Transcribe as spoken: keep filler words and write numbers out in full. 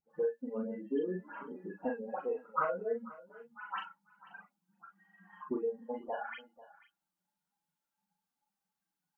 first thing we need to do is determine the case of coding. We then need that